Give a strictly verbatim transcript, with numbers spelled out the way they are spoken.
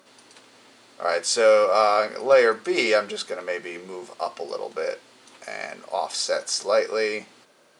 Alright, so uh, layer B, I'm just going to maybe move up a little bit and offset slightly.